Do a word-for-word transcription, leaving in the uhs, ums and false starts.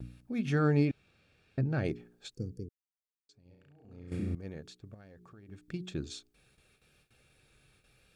We journeyed at night, stopping only a few minutes to buy a crate of peaches.